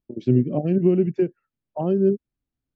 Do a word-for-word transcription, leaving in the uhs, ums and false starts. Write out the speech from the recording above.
İşte, bir aynı böyle bir te aynı